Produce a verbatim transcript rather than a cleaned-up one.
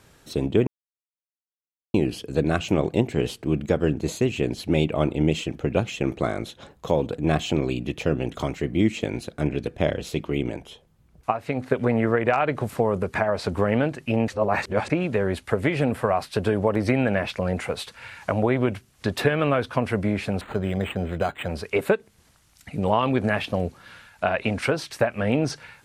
In news, the national interest would govern decisions made on emission production plans called nationally determined contributions under the Paris Agreement. I think that when you read Article four of the Paris Agreement, in the last duty, there is provision for us to do what is in the national interest, and we would determine those contributions for the emissions reductions effort in line with national uh, interest. That means